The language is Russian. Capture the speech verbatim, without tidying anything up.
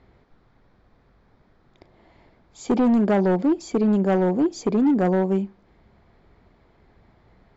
сиреноголовый сиреноголовый сиреноголовый